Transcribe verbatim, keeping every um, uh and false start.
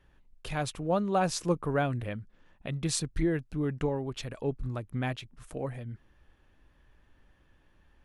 cast one last look around him, and disappeared through a door which had opened like magic before him.